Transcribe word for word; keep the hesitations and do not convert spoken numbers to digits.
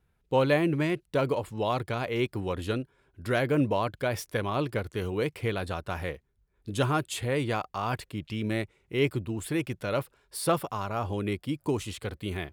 Poland میں، tug of war کا ایک ورژن ڈریگن بوٹ کا استعمال کرتے ہوئے کھیلا جاتا ہے، جہاں چھ یا آٹھ کی ٹیمیں ایک دوسرے کی طرف صف آرا ہونے کی کوشش کرتی ہیں۔